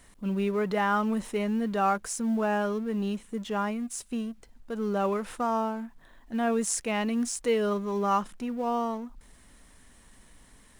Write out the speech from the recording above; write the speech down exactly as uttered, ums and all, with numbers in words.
When we were down within the darksome well beneath the giant's feet, but lower far, and I was scanning still the lofty wall,